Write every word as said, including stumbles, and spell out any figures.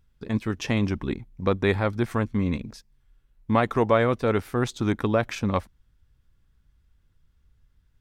interchangeably, but they have different meanings. Microbiota refers to the collection of